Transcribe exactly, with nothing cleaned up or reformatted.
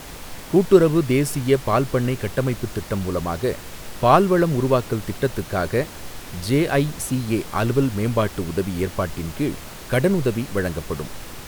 கூட்டுறவு தேசிய பால்பண்ணை கட்டமைப்புத் திட்டம் மூலமாக பால்வளம் உருவாக்கல் திட்டத்துக்காக ஜேஐசிஏ அலுவல் மேம்பாட்டு உதவி ஏற்பாட்டின் கீழ் கடனுதவி வழங்கப்படும்.